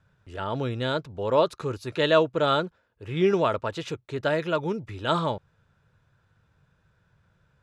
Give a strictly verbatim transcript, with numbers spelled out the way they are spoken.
ह्या म्हयन्यांत बरोच खर्च केल्या उपरांत रीण वाडपाचे शक्यतायेक लागून भिलां हांव.